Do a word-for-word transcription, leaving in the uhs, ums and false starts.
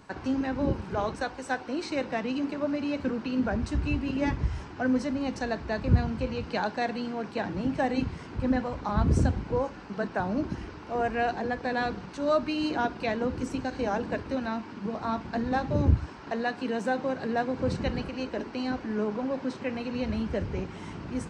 आती हूँ। मैं वो ब्लॉग्स आपके साथ नहीं शेयर कर रही क्योंकि वो मेरी एक रूटीन बन चुकी हुई है और मुझे नहीं अच्छा लगता कि मैं उनके लिए क्या कर रही हूँ और क्या नहीं कर रही कि मैं वो आप सबको बताऊँ। और अल्लाह ताला जो भी आप कह लो किसी का ख्याल करते हो ना, वो आप अल्लाह को, अल्लाह की रज़ा को और अल्लाह को खुश करने के लिए करते हैं, आप लोगों को खुश करने के लिए नहीं करते। इस